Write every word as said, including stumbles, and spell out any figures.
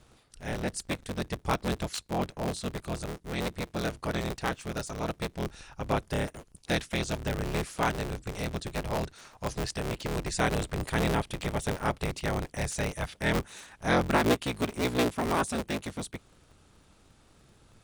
And let's speak to the Department of Sport also, because many people have gotten in touch with us, a lot of people, about the third phase of the relief fund, and we've been able to get hold of Mister Mickey Modisane, who's been kind enough to give us an update here on S A F M. Uh, Bra Mickey, good evening from us, and thank you for speaking.